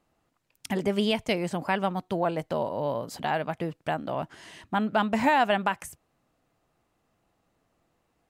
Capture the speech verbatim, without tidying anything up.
eller det vet jag ju som själv har mått dåligt och, och sådär, varit utbränd. Och man, man behöver en backspegelbild